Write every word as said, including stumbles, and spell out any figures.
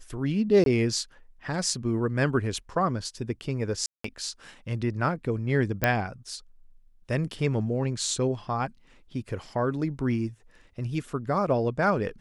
three days, Hassebu remembered his promise to the king of the snakes and did not go near the baths. Then came a morning so hot he could hardly breathe, and he forgot all about it.